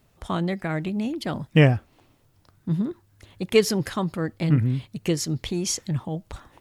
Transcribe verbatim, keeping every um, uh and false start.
upon their guardian angel. Yeah. Mm-hmm. It gives them comfort, and mm-hmm. it gives them peace and hope.